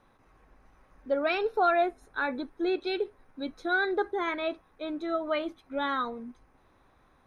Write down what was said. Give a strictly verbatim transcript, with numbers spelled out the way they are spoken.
The rainforests are depleted, which turn the planet into a waste ground.